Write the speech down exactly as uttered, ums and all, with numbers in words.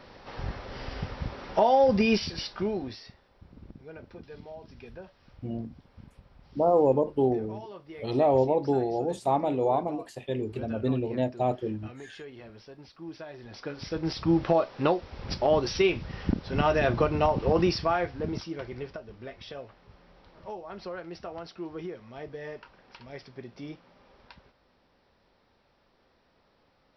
all these screws, you're gonna put them all together. مم. لا هو برضو They're all of the لا exact هو same برضو size, هو so بص there's no عمل هو عمل about ميكس حلو كده ما whether or بين not you الأغنية have to بتاعته وال... uh, make sure you have a certain screw size and a sc- certain screw port. Nope, it's all the same. So now that I've gotten out all these five, let me see if I can lift up the black shell. Oh, I'm sorry, I missed out one screw over here. My bad. It's my stupidity.